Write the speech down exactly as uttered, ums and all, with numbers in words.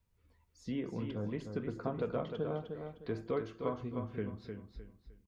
Siehe unter Liste bekannter Darsteller des deutschsprachigen Films.